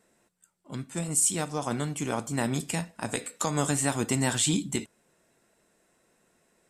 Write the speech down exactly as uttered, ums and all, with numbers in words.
On peut ainsi avoir un onduleur dynamique avec comme réserve d'énergie des